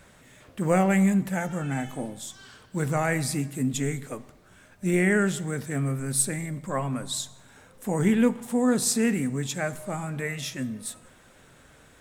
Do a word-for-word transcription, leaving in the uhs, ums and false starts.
dwelling in tabernacles with Isaac and Jacob, the heirs with him of the same promise. For he looked for a city which hath foundations,